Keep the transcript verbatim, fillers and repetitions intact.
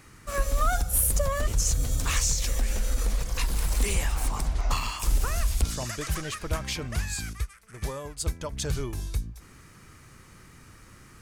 It's mastery. Fearful art. From Big Finish Productions, the worlds of Doctor Who.